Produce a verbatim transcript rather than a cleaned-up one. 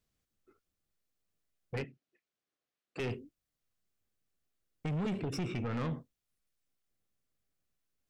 ¿Eh? Que es muy específico, ¿no?